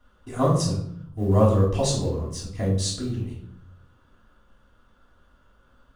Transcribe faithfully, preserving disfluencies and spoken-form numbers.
The answer, or rather a possible answer, came speedily.